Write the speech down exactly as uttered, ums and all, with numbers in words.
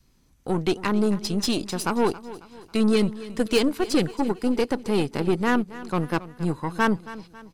ổn định an ninh chính trị cho xã hội. Tuy nhiên, thực tiễn phát triển khu vực kinh tế tập thể tại Việt Nam còn gặp nhiều khó khăn.